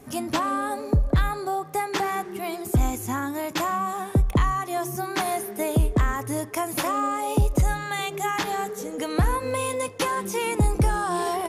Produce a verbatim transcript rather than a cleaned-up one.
긴 밤 반복된 bad dream 세상을 다 가렸어 misty 아득한 사이 틈에 가려진 그 맘이 느껴지는 걸